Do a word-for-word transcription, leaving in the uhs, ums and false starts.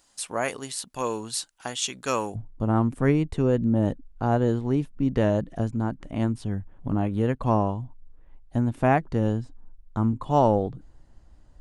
rightly suppose I should go, but I'm free to admit I'd as lief be dead as not to answer when I get a call, and the fact is, I'm called.